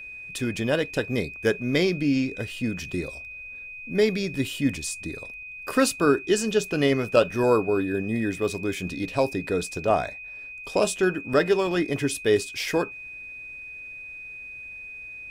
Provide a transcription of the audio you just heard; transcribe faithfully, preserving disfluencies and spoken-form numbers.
to a genetic technique that may be a huge deal. Maybe the hugest deal. CRISPR isn't just the name of that drawer where your New Year's resolution to eat healthy goes to die. Clustered, regularly interspaced, short